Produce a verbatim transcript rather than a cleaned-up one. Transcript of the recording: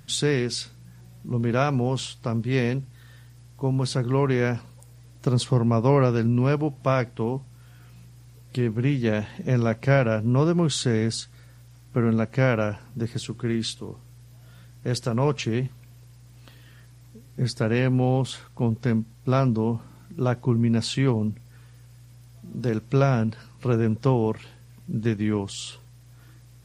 seis lo miramos también como esa gloria transformadora del nuevo pacto que brilla en la cara, no de Moisés, pero en la cara de Jesucristo. Esta noche estaremos contemplando la culminación del plan redentor de Dios.